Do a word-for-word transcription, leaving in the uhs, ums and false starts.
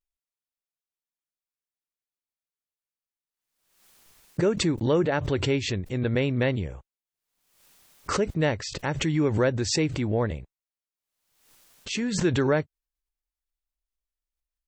Go to Load Application in the main menu. Click Next after you have read the safety warning. Choose the direct